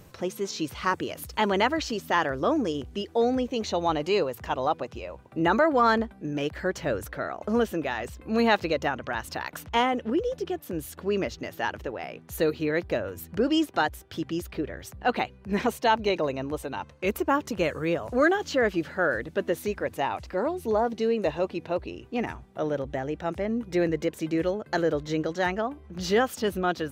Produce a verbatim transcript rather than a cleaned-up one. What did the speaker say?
places she's happiest. And whenever she's sad or lonely, the only thing she'll want to do is cuddle up with you. Number one, make her toes curl. Listen guys, we have to get down to brass tacks. And we need to get some squeamishness out of the way. So here it goes. Boobies, butts, peepees, cooters. Okay, now stop giggling and listen up. It's about to get real. We're not sure if you've heard, but the secret's out. Girls love doing the hokey pokey. You know, a little belly pumping, doing the dipsy doodle, a little jingle jangle, just as much as